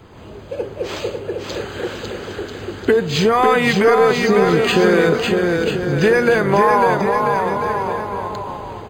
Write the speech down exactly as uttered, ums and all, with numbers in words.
به جایی برسیم که دل ما